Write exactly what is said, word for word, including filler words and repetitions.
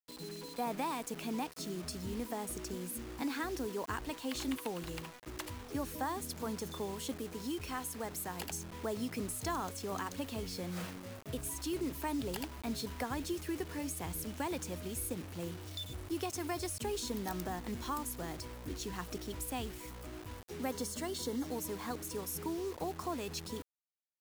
They're there to connect you to universities and handle your application for you. Your first point of call should be the UCAS website, where you can start your application. It's student-friendly and should guide you through the process relatively simply. You get a registration number and password, which you have to keep safe. Registration also helps your school or college keep